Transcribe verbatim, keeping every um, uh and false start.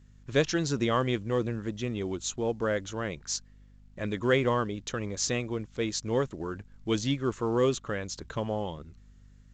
Veterans of the Army of Northern Virginia would swell Bragg's ranks, and the great army, turning a sanguine face northward, was eager for Rosecrans to come on.